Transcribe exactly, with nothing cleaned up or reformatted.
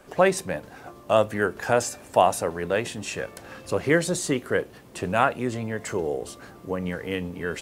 Placement of your cusp fossa relationship. So here's a secret to not using your tools when you're in your